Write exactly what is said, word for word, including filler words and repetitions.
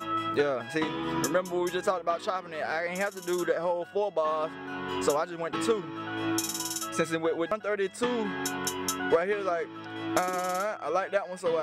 Yeah, see, remember we just talked about chopping it. I ain't have to do that whole four bars, so I just went to two. Since it went with one thirty-two, right here, like, uh, I like that one, so I